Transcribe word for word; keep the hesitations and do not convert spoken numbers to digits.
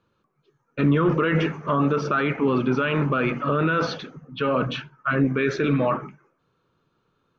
A new bridge on the site was designed by Ernest George and Basil Mott.